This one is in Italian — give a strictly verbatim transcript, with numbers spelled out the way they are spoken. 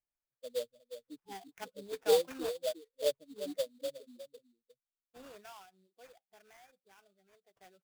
Eh, capito, quindi sì, no, poi per me il piano ovviamente c'è lo